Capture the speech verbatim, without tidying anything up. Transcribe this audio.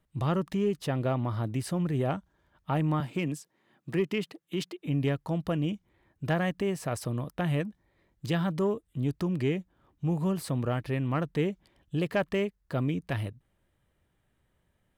ᱵᱷᱟᱨᱚᱛᱤᱭᱚ ᱪᱟᱸᱜᱟ ᱢᱟᱦᱟᱫᱤᱥᱚᱢ ᱨᱮᱭᱟᱜ ᱟᱭᱢᱟ ᱦᱤᱸᱥ ᱵᱨᱤᱴᱤᱥ ᱤᱥᱴ ᱤᱱᱰᱤᱭᱟ ᱠᱳᱢᱯᱟᱱᱤ ᱫᱟᱨᱟᱭᱛᱮ ᱥᱟᱥᱚᱱᱚᱜ ᱛᱟᱦᱮᱸᱫ, ᱡᱟᱦᱟᱸ ᱫᱚ ᱧᱩᱛᱩᱢ ᱜᱮ ᱢᱩᱜᱷᱚᱞ ᱥᱚᱢᱨᱟᱴ ᱨᱮᱱ ᱢᱟᱬᱛᱮ ᱞᱮᱠᱟᱛᱮᱭ ᱠᱟᱹᱢᱤᱭ ᱛᱟᱦᱮᱸᱫ ᱾